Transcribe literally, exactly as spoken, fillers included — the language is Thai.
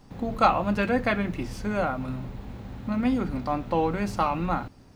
กูกะว่ามันจะได้กลายเป็นผีเสื้อมึงมันไม่อยู่ถึงตอนโตด้วยซ้ำอ่ะ